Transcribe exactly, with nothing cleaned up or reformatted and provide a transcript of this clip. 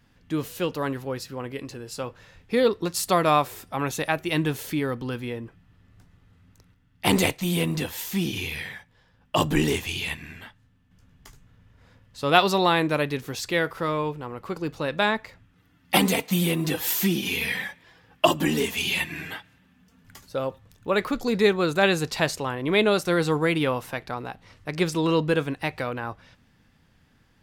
do a filter on your voice if you want to get into this. So here, let's start off. I'm going to say at the end of Fear, Oblivion. And at the end of Fear, Oblivion. So that was a line that I did for Scarecrow. Now I'm going to quickly play it back. And at the end of Fear, Oblivion. So what I quickly did was, that is a test line. And you may notice there is a radio effect on that. That gives a little bit of an echo now.